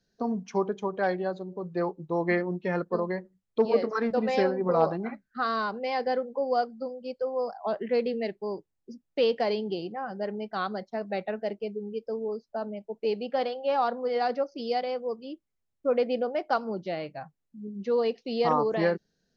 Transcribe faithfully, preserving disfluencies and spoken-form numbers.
तुम छोटे छोटे आइडियाज उनको दो, दोगे, उनकी हेल्प करोगे, तो वो यस, तुम्हारी तो इतनी मैं सैलरी उनको, बढ़ा देंगे। हाँ मैं अगर उनको वर्क दूंगी तो वो ऑलरेडी मेरे को पे करेंगे ही ना। अगर मैं काम अच्छा बेटर करके दूंगी तो वो उसका मेरे को पे भी करेंगे, और मेरा जो फियर है वो भी थोड़े दिनों में कम हो जाएगा। जो एक फियर हाँ हो रहा है फियर